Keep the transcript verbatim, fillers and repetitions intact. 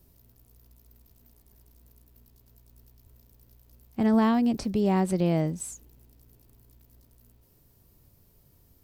And allowing it to be as it is.